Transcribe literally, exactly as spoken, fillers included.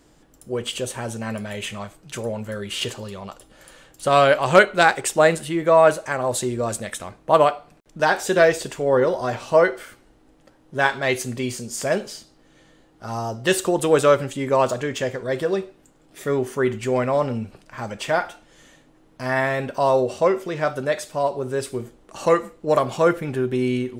which just has an animation I've drawn very shittily on it. So I hope that explains it to you guys, and I'll see you guys next time. Bye bye. That's today's tutorial. I hope that made some decent sense. Uh, Discord's always open for you guys. I do check it regularly. Feel free to join on and have a chat. And I'll hopefully have the next part with this with hope what I'm hoping to be